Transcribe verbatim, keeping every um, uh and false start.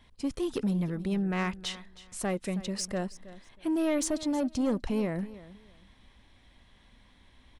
Do you think it may never be a match?" sighed Francesca. "And they are such an ideal pair."